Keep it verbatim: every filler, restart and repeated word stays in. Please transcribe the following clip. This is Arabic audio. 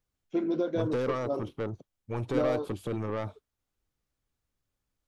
الفيلم ده وانت جامد ايه رأيك في خد الفيلم وانت ايه رأيك في بالك. الفيلم بقى؟